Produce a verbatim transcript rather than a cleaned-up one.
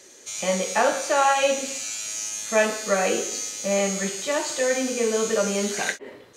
and the outside, front right, and we're just starting to get a little bit on the inside.